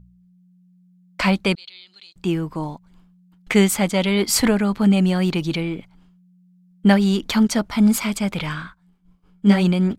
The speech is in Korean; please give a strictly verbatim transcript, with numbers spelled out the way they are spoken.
갈대배를 물에 띄우고 그 사자를 수로로 보내며 이르기를 너희 경첩한 사자들아 너희는